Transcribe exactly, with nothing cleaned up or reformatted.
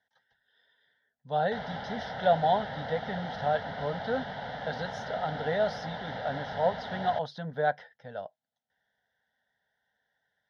Weil die Tischklammer die Decke nicht halten konnte, ersetzte Andreas sie durch eine Schraubzwinge aus dem Werkkeller.